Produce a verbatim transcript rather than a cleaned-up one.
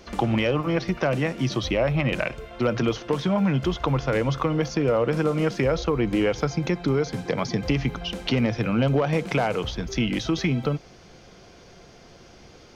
comunidad universitaria y sociedad en general. Durante los próximos minutos conversaremos con investigadores de la universidad sobre diversas inquietudes en temas científicos, quienes en un lenguaje claro, sencillo y sucinto